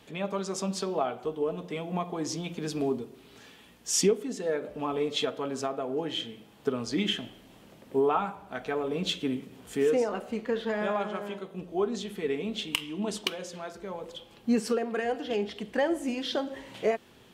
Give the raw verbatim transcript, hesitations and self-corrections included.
Que nem atualização de celular, todo ano tem alguma coisinha que eles mudam. Se eu fizer uma lente atualizada hoje, Transition, lá, aquela lente que ele fez, sim, ela, fica já... ela já fica com cores diferentes e uma escurece mais do que a outra. Isso, lembrando, gente, que Transition é